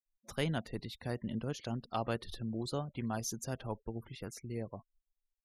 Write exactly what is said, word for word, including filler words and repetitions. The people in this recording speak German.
Trainertätigkeiten in Deutschland arbeitete Moser die meiste Zeit hauptberuflich als Lehrer.